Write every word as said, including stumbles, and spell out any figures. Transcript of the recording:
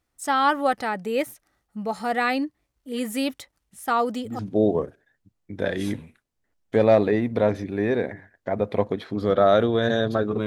चारवटा देश, Bahrain, Egypt, Saudi Lisboa. Daí, pela lei brasileira, cada troca de fuso horário é mais ou menos